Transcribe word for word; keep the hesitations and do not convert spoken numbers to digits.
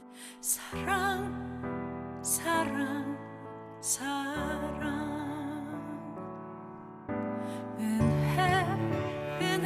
사랑 사랑 사랑